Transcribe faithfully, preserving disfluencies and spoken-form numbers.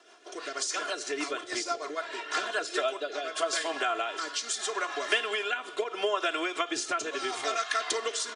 God has delivered people. God has tra uh, transformed our lives. Men, we love God more than we ever started before.